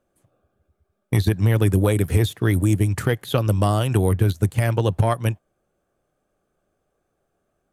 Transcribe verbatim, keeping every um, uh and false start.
Is it merely the weight of history weaving tricks on the mind, or does the Campbell apartment